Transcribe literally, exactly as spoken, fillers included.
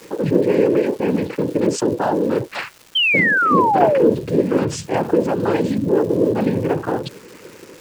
São Paulo. É a coisa mais importante.